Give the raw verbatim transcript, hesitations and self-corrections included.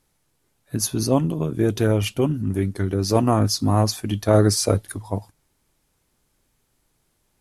Insbesondere wird der Stundenwinkel der Sonne als Maß für die Tageszeit gebraucht.